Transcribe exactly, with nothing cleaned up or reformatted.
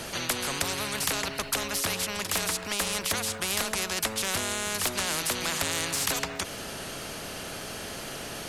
Come over and start up a conversation with just me, and trust me, I'll give it a chance. Now take my hand, stop.